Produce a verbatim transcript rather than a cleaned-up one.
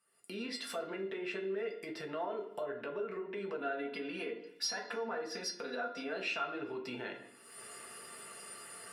East fermentation में ethanol और double रोटी बनाने के लिए सैक्रोमाइसेस प्रजातियां शामिल होती हैं।